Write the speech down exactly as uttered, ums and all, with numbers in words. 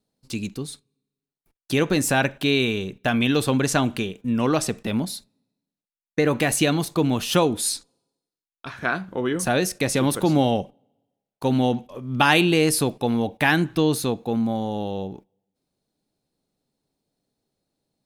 chiquitos. Quiero pensar que también los hombres, aunque no lo aceptemos, pero que hacíamos como shows. Ajá, obvio. ¿Sabes? Que hacíamos Super como, como bailes o como cantos o como...